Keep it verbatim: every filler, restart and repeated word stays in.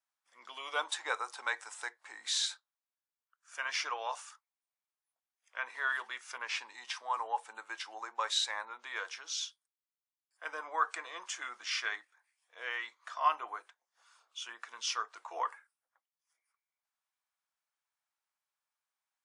and glue them together to make the thick piece. Finish it off, and here you'll be finishing each one off individually by sanding the edges, and then working into the shape a conduit so you can insert the cord.